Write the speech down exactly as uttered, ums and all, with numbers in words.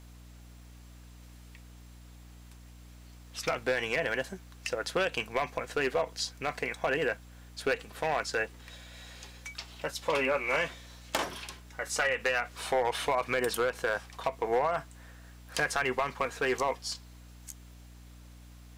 It's not burning out or anything, so it's working. one point three volts, not getting hot either. It's working fine, so that's probably, I don't know, I'd say about four or five meters worth of copper wire. That's only one point three volts.